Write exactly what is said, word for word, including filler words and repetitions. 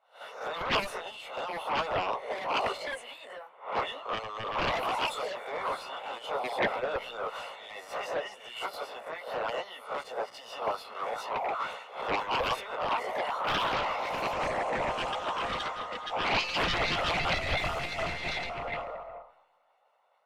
Oui, dans ces vies, tu vis en soirée là. Des chaises vides. Oui, euh, des jeux de société aussi, les jeux de société, et puis euh, les spécialistes des jeux de société qui arrivent petit à petit ici dans la suite de l'ancien. Merci.